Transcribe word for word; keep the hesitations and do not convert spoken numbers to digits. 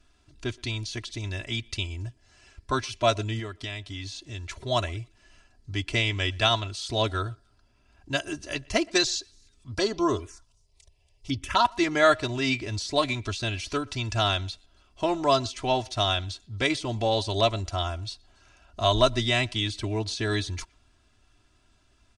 fifteen, sixteen, and eighteen. Purchased by the New York Yankees in twenty. Became a dominant slugger. Now, take this, Babe Ruth. He topped the American League in slugging percentage thirteen times, home runs twelve times, base on balls eleven times, uh, led the Yankees to World Series in